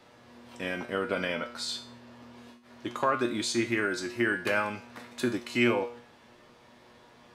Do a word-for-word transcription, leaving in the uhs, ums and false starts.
and aerodynamics. The card that you see here is adhered down to the keel